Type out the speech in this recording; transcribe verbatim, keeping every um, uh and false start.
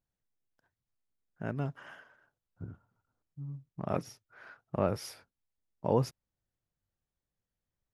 है ना। बस बस। और